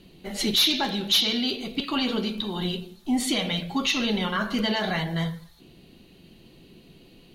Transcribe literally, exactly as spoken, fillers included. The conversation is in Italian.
Si ciba di uccelli e piccoli roditori, insieme ai cuccioli neonati delle renne.